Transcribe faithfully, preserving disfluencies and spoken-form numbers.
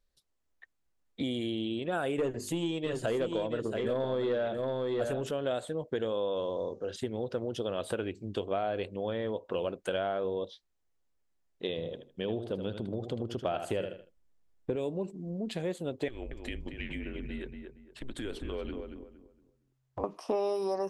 Y nada, ir al cine, El salir a comer cine, con mi salir a comer con mi novia. Hace novia. mucho no lo hacemos, pero, pero sí, me gusta mucho conocer distintos bares nuevos, probar tragos. Eh, me Me gusta, gusta, me me gusta, me gusta, me gusta me gusta mucho mucho pasear. pasear. Pero mu- muchas veces no tengo un tiempo libre en el día. Siempre estoy haciendo algo. Ok, eres